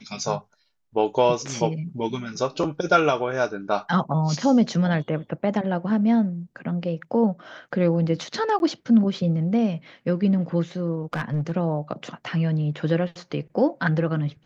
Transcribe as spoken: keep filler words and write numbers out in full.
가서 먹어, 먹, 그치. 먹으면서 좀 빼달라고 해야 된다. 어, 어, 처음에 주문할 때부터 빼달라고 하면 그런 게 있고, 그리고 이제 추천하고 싶은 곳이 있는데, 여기는 고수가 안 들어가, 당연히 조절할 수도 있고, 안 들어가는